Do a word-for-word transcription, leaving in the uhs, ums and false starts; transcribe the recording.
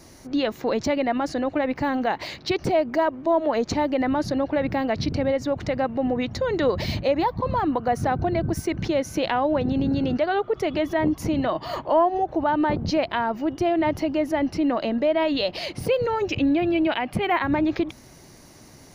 D F ekyagenda maaso n'okulabika nga kitega bbomu ekyagenda maaso n'okulabika nga kiteeberezebwa okutega bbomu mu bitundu ebyakomamboga saako ne ku C P S awo wennyini nnyini. Njagala okutegeeza nti no omu ku b'amagye avuddeyo n'ategeeza nti no embeera ye si nnungi nnyo nnyo nnyo ate era amanyikiddwa